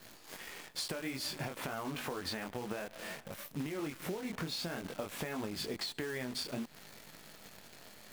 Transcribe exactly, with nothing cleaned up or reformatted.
Studies have found, for example, that nearly forty percent of families experience an